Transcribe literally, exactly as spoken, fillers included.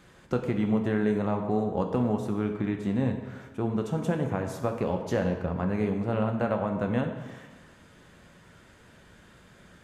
어떻게 리모델링을 하고 어떤 모습을 그릴지는 조금 더 천천히 갈 수밖에 없지 않을까. 만약에 용산을 한다라고 한다면